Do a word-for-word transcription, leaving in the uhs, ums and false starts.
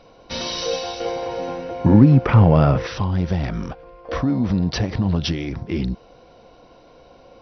Repower five M, proven technology in